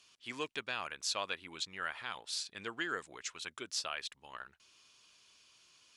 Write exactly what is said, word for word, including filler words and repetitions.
He looked about and saw that he was near a house, in the rear of which was a good-sized barn.